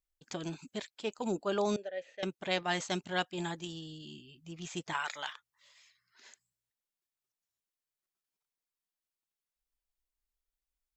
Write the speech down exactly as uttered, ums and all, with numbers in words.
Brighton, perché comunque Londra è sempre, vale sempre la pena di, di visitarla.